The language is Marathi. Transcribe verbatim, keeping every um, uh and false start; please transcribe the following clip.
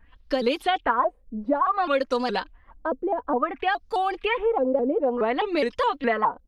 कलेचा तास जाम आवडतो मला. आपल्या आवडत्या कोणत्याही रंगाने रंगवायला मिळतं आपल्याला.